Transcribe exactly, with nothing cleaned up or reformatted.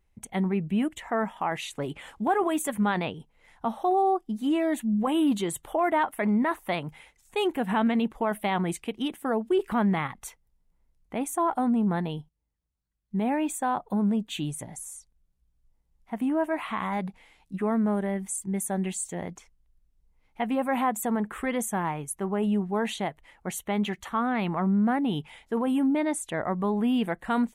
and rebuked her harshly. "What a waste of money! A whole year's wages poured out for nothing. Think of how many poor families could eat for a week on that." They saw only money. Mary saw only Jesus. Have you ever had your motives misunderstood? Have you ever had someone criticize the way you worship or spend your time or money, the way you minister or believe or come